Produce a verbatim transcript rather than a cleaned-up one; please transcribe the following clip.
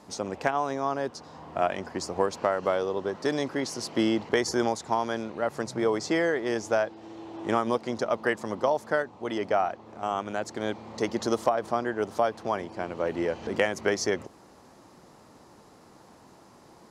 some of the cowling on it, uh, increased the horsepower by a little bit, didn't increase the speed. Basically the most common reference we always hear is that, you know, I'm looking to upgrade from a golf cart, what do you got? Um, and that's going to take you to the five hundred or the five twenty kind of idea. Again, it's basically a